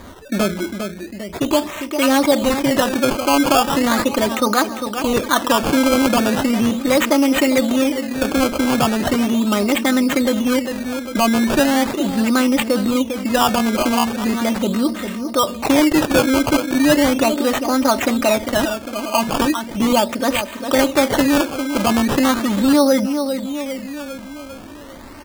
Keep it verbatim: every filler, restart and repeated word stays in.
ठीक है। तो यहाँ से देख रहे डॉट प्लस कौन सा ऑप्शन यहाँ से करेक्ट होगा कि आपको ऑप्शन जो है dimension D plus dimension W, second option है dimension D minus dimension W, dimension है डी माइनस डब्ल्यू या dimension of D plus W. तो सेम टू स्टेटमेंट से क्लियर है कि आपके पास कौन सा ऑप्शन करेक्ट है। ऑप्शन डी आपके पास करेक्ट ऑप्शन है, dimension of D over D over D over